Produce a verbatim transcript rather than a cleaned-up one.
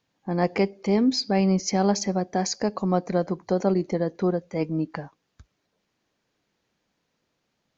En aquest temps va iniciar la seva tasca com a traductor de literatura tècnica.